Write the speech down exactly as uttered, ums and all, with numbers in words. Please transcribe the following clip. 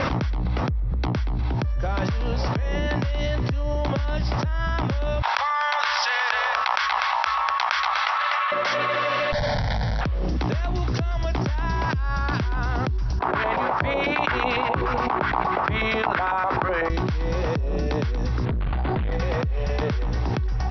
Cause you're spending too much time up on the city. There will come a time when you feel, feel like breaking.